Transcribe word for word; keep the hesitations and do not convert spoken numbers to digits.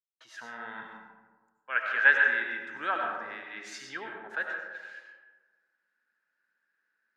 qui sont, voilà, qui restent des, des douleurs, donc des, des signaux en fait.